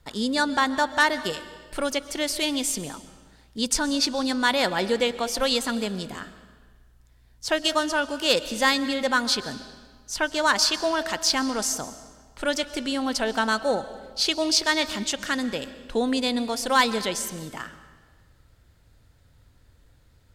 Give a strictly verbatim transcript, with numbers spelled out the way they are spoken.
이 년 반 더 빠르게 프로젝트를 수행했으며 이천이십오 년 말에 완료될 것으로 예상됩니다. 설계건설국의 디자인 빌드 방식은 설계와 시공을 같이 함으로써 프로젝트 비용을 절감하고 시공 시간을 단축하는 데 도움이 되는 것으로 알려져 있습니다.